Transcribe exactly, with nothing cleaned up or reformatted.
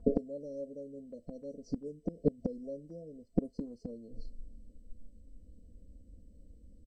Guatemala abra una embajada residente en Tailandia en los próximos años.